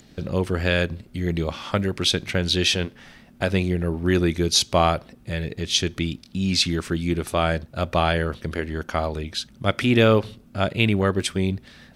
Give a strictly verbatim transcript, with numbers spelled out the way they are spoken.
an overhead, you're going to do a one hundred percent transition, I think you're in a really good spot, and it should be easier for you to find a buyer compared to your colleagues. My P E T O, uh, anywhere between